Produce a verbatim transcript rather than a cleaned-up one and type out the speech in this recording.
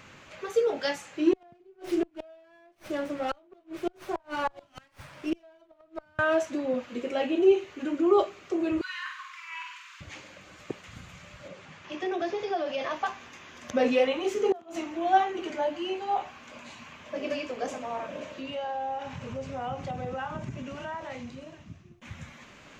Masih nugas? Iya, ini masih nugas. Yang semalam belum selesai. Iya, Mas. Duh, dikit lagi nih. Duduk dulu, tungguin gue ya. Itu nugasnya tinggal bagian apa? Bagian ini sih tinggal kesimpulan, dikit lagi kok. Bagi-bagi tugas sama orang. Iya, gue semalam capek banget tiduran anjir.